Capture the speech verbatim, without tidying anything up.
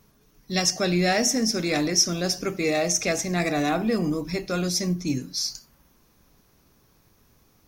Las cualidades sensoriales son las propiedades que hacen agradable un objeto a los sentidos.